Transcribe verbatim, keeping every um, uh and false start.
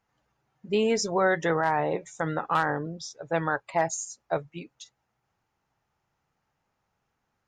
These were derived from the arms of the Marquess of Bute.